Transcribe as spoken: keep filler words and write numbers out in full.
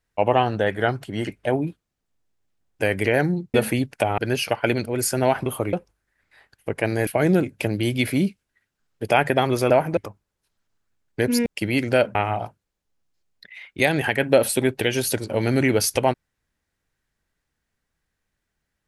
عبارة عن دياجرام كبير قوي. دياجرام ده فيه بتاع بنشرح عليه من أول السنة واحدة خريطة. فكان الفاينل كان بيجي فيه بتاع كده عاملة زي واحدة لبس مم. كبير ده مع يعني حاجات بقى في صورة ريجسترز أو ميموري، بس طبعا